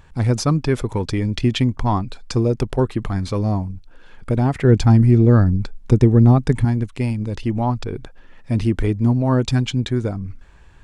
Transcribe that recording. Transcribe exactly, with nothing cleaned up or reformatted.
I had some difficulty in teaching Pont to let the porcupines alone, but after a time he learned that they were not the kind of game that he wanted, and he paid no more attention to them.